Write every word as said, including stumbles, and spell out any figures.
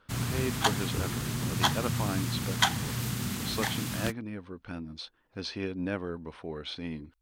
paid for his effort by the edifying spectacle of such an agony of repentance as he had never before seen.